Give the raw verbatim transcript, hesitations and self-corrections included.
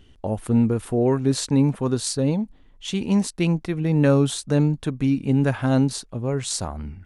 Often before listening for the same, she instinctively knows them to be in the hands of her son.